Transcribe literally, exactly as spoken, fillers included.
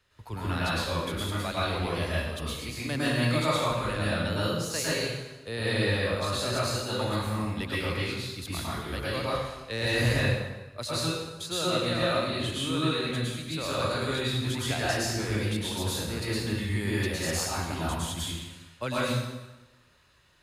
Og kun hans oplevelse, man bare lige hurtigt have noget. Men man kan også godt på den der madsag, og så er der stedet, hvor man får nogle lækre vækst i smagen rigtig godt. Og så sidder vi her og vi skyder lidt, mens vi spiser, og der hører ligesom det musik, der altid hører i en storstand. Det er sådan lidt nye jazz-agtige lounge-musik. Og